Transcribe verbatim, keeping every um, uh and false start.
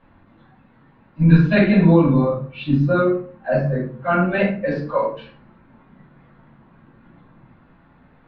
In the Second World War, she served as a convoy escort.